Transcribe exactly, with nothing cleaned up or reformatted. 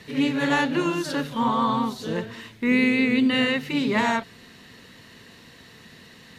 Vive la douce France, une fille à